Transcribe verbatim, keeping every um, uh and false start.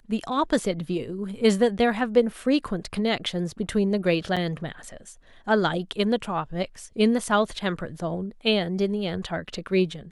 The opposite view is that there have been frequent connections between the great land masses, alike in the tropics, in the South Temperate Zone, and in the Antarctic region.